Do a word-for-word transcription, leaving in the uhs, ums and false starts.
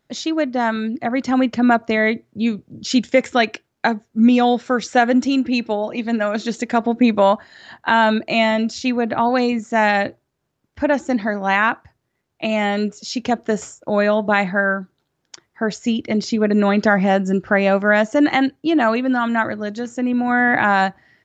she would, um, every time we'd come up there, you, she'd fix like a meal for seventeen people, even though it was just a couple people. Um, and she would always, uh, put us in her lap, and she kept this oil by her, her seat, and she would anoint our heads and pray over us. And, and, you know, even though I'm not religious anymore, uh,